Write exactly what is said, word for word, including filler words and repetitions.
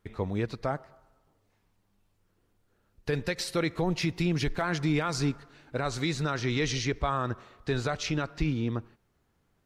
Komu je to tak? Ten text, ktorý končí tým, že každý jazyk raz vyzná, že Ježiš je Pán, ten začína tým,